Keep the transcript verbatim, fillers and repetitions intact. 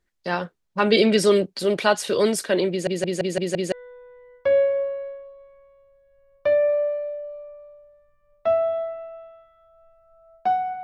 Ja, haben wir irgendwie so einen so einen Platz für uns, können irgendwie dieser, dieser, dieser, dieser, dieser